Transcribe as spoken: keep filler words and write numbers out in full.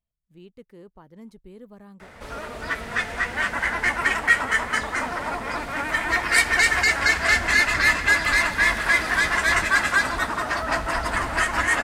வீட்டுக்கு பதினஞ்சு பேரு வராங்க.